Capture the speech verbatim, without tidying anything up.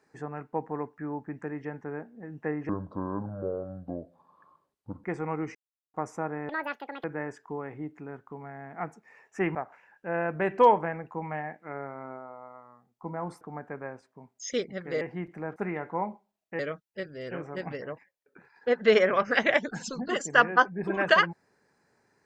sono il popolo più, più intelligente, de- intelligente gente del mondo, perché sono riusciti a passare Mozart come tedesco e Hitler come, anzi, sì, ma eh, Beethoven come, eh, come, aust- come tedesco, Sì, è ok, vero, e Hitler austriaco, è e, vero, è vero, è esatto. vero, è vero. Su Sì, questa bi- bisogna battuta essere